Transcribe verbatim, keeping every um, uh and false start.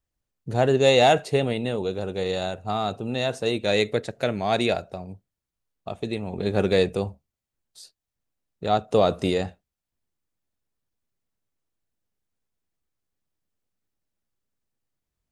घर गए यार, छह महीने हो गए घर गए यार। हाँ तुमने यार सही कहा, एक बार चक्कर मार ही आता हूँ। काफी दिन हो गए घर गए तो याद तो आती है।